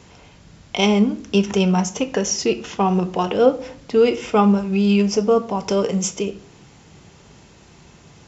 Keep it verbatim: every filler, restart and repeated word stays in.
and if they must take a swig from a bottle do it from a reusable bottle instead